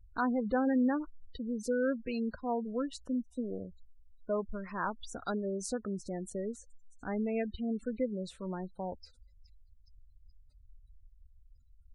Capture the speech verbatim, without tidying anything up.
I have done enough to deserve being called worse than fool, though perhaps, under the circumstances, I may obtain forgiveness for my fault.